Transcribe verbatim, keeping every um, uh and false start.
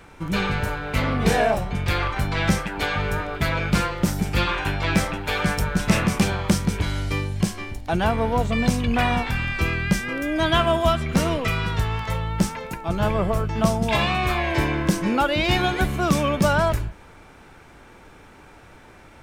Yeah. I never was a mean man, I never was cruel, I never hurt no one, not even the fool, but